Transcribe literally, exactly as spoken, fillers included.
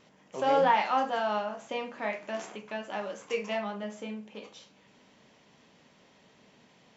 so like all the same character stickers I would stick them on the same page